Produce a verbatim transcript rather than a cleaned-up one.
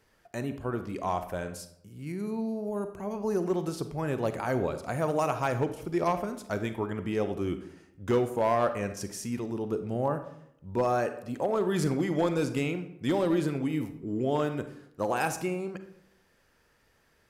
any part of the offense, you were probably a little disappointed like I was. I have a lot of high hopes for the offense. I think we're going to be able to go far and succeed a little bit more. But the only reason we won this game, the only reason we've won the last game